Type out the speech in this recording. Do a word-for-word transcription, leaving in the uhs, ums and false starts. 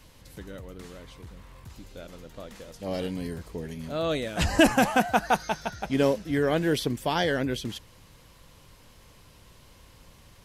Figure out whether we're actually going to keep that on the podcast. Oh, I didn't know you were recording it. Oh, yeah. You know, you're under some fire, under some...